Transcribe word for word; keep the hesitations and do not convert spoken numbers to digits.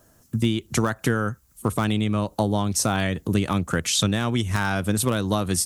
the director for Finding Nemo alongside Lee Unkrich. So now we have, and this is what I love, is